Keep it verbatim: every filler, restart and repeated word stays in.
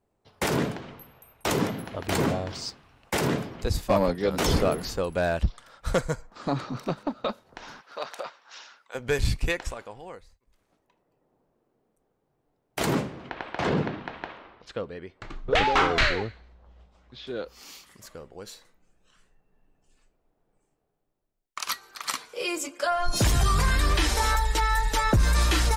I'll be your boss. This fucking gun sucks so bad. That bitch kicks like a horse. Let's go, baby. Good shit. Let's go, boys. Easy go.